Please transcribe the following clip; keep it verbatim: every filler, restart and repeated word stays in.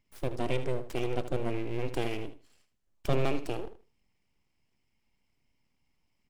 في الضريبة والكلام ده كله، ان انت يعني طول ما انت